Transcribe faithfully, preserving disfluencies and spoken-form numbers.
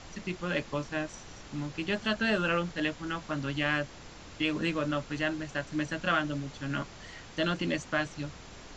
ese tipo de cosas, como que yo trato de durar un teléfono cuando ya digo, digo, no, pues ya me está, se me está trabando mucho, ¿no? Ya no tiene espacio.